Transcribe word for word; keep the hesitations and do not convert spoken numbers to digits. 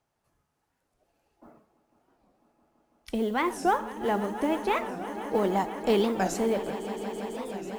¿El vaso, la botella o la, el envase de plástico?